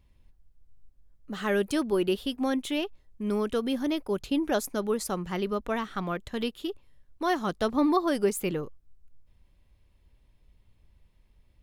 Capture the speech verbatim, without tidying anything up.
ভাৰতীয় বৈদেশিক মন্ত্ৰীয়ে নোট অবিহনে কঠিন প্ৰশ্নবোৰ চম্ভালিব পৰা সামৰ্থ্য দেখি মই হতভম্ব হৈ গৈছিলোঁ!